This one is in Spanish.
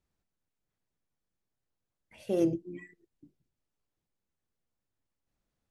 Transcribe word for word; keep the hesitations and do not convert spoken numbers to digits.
Genial.